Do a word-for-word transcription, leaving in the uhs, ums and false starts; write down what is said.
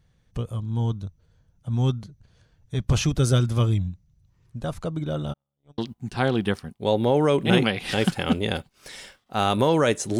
המאוד, המאוד פשוט הזה על דברים. דווקא בגלל... Entirely different. Well, Mo wrote anyway. Knife Town, yeah. Uh, Mo writes,